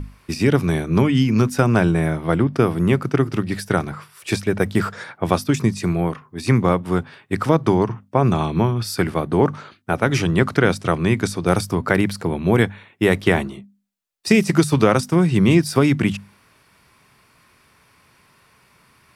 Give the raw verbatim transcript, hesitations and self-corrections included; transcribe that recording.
резервная, но и национальная валюта в некоторых других странах, в числе таких Восточный Тимор, Зимбабве, Эквадор, Панама, Сальвадор, а также некоторые островные государства Карибского моря и Океании. Все эти государства имеют свои причины